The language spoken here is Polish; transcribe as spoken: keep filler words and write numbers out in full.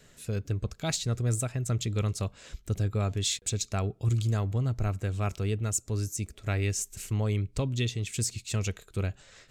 w tym podcaście, natomiast zachęcam Cię gorąco do tego, abyś przeczytał oryginał, bo naprawdę warto. Jedna z pozycji, która jest w moim top dziesięć wszystkich książek, które